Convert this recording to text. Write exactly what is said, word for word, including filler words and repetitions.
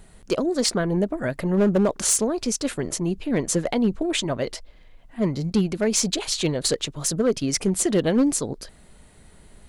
The oldest man in the borough can remember not the slightest difference in the appearance of any portion of it, and indeed the very suggestion of such a possibility is considered an insult.